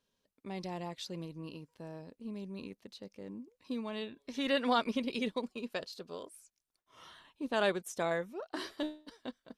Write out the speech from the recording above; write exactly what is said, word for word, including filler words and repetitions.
My dad actually made me eat the, he made me eat the chicken. He wanted, he didn't want me to eat only vegetables. He thought I would starve.